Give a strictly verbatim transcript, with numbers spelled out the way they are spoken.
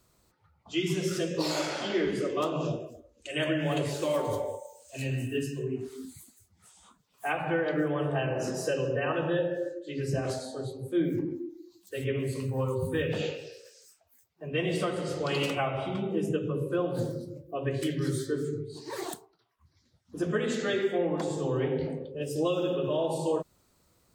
Jesus simply appears among them, and everyone is startled and in disbelief. After everyone has settled down a bit, Jesus asks for some food. They give him some boiled fish. And then he starts explaining how he is the fulfillment of the Hebrew Scriptures. It's a pretty straightforward story, and it's loaded with all sorts